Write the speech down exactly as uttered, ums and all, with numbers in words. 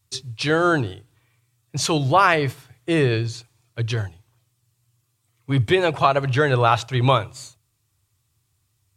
journey. And so life is a journey. We've been on quite a journey the last three months.